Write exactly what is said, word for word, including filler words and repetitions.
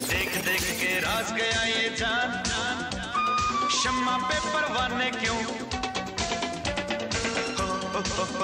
देख देख के राज गया ये जान, शम्मा पे परवाने क्यों।